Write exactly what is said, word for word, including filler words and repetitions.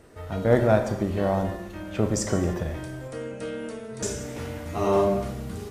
I'm very glad to be here on Showbiz Korea today. Um,